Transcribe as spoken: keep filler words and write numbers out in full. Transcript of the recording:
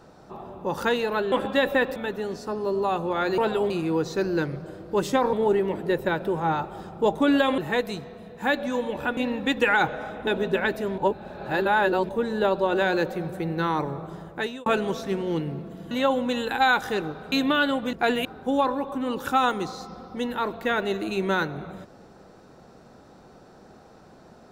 وخير المحدثة محمد صلى الله عليه وسلم وشر الأمور محدثاتها وكل الهدي هدي محمد بدعة بدعة هلال كل ضلالة في النار. أيها المسلمون، اليوم الآخر الإيمان بالله هو الركن الخامس من أركان الإيمان.